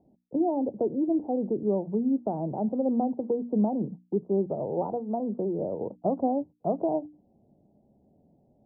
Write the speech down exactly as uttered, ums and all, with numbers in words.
And they'll even try to get you a refund on some of the months of wasted money, which is a lot of money for you. Okay, okay.